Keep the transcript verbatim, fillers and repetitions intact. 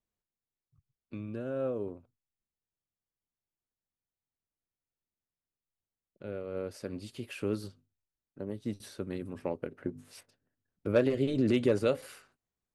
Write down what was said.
No. Euh, ça me dit quelque chose. La maladie du sommeil, bon, je me rappelle plus. Valérie Legazov.